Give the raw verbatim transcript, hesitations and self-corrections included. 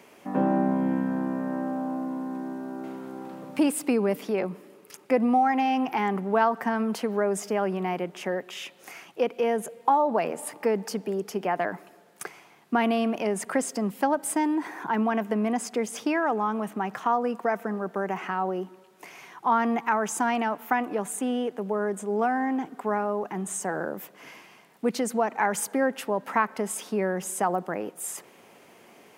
Peace be with you. Good morning and welcome to Rosedale United Church. It is always good to be together. My name is Kristen Phillipson. I'm one of the ministers here along with my colleague, Reverend Roberta Howie. On our sign out front, you'll see the words learn, grow, and serve, which is what our spiritual practice here celebrates.